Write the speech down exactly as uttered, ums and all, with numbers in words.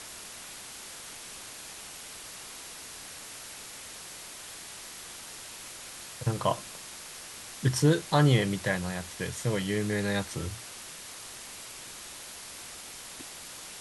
なんか、うつアニメみたいなやつですごい有名なやつ。